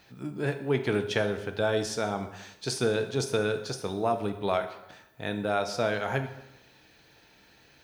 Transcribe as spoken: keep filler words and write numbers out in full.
We could have chatted for days. Um, just a just a just a lovely bloke, and uh, so I hope